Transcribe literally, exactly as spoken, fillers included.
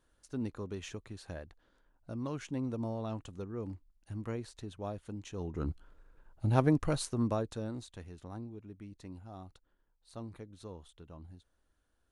Mister Nickleby shook his head, and motioning them all out of the room, embraced his wife and children, and having pressed them by turns to his languidly beating heart, sunk exhausted on his